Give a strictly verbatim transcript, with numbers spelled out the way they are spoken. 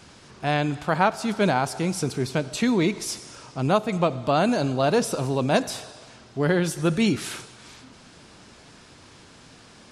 And perhaps you've been asking, since we've spent two weeks on nothing but bun and lettuce of lament, where's the beef?